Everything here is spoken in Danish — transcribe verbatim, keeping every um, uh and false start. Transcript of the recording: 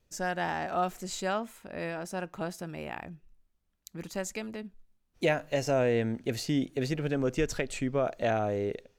Så er der off the shelf, øh, og så er der custom A I. Vil du tage os igennem det? Ja, altså, øh, jeg, vil sige, jeg vil sige det på den måde, de her tre typer er, øh,